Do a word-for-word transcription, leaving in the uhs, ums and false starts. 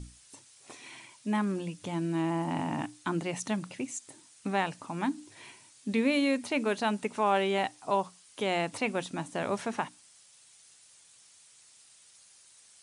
Nämligen eh, André Strömqvist. Välkommen. Du är ju trädgårdsantikvarie och eh, trädgårdsmästare och författare.